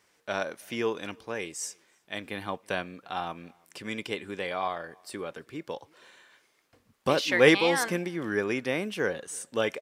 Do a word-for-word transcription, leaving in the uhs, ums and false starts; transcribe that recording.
uh, feel in a place and can help them um, communicate who they are to other people. But sure labels can. can be really dangerous. Like,